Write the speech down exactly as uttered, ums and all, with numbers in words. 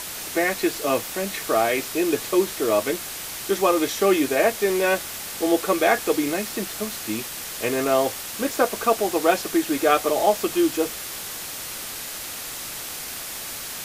batches of French fries in the toaster oven. Just wanted to show you that, and uh, when we'll come back, they'll be nice and toasty. And then I'll mix up a couple of the recipes we got, but I'll also do just